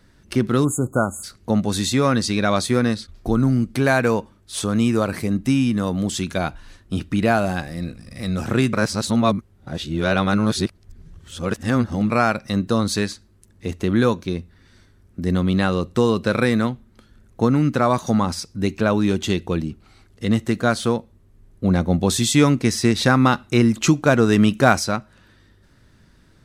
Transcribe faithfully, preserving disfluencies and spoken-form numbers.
que produce estas composiciones y grabaciones con un claro sonido argentino, música inspirada en, en los ritmos sobre honrar entonces este bloque denominado Todo Terreno con un trabajo más de Claudio Cecoli, en este caso una composición que se llama El Chúcaro de mi casa,